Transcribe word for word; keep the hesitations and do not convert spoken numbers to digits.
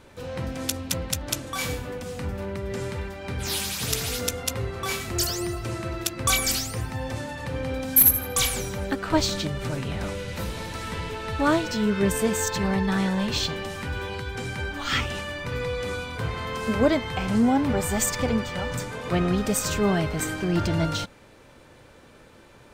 A question for you. Why do you resist your annihilation? Why? Wouldn't anyone resist getting killed? When we destroy this three-dimensional